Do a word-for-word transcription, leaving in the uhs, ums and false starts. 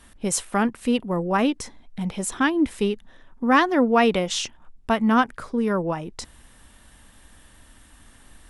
His front feet were white, and his hind feet rather whitish, but not clear white.